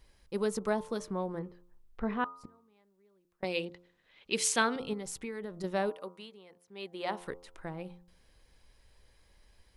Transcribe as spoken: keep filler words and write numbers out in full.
It was a breathless moment. Perhaps no man really prayed, if some in a spirit of devout obedience made the effort to pray.